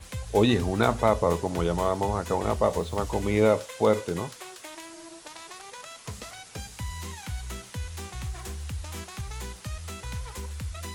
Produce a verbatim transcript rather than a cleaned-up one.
Oye, es una papa, como llamábamos acá, una papa, es una comida fuerte, ¿no?